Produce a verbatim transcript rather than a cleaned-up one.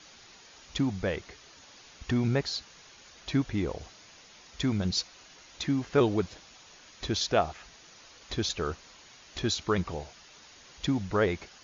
to bake, to mix, to peel, to mince, to fill with, to stuff, to stir, to sprinkle, to break,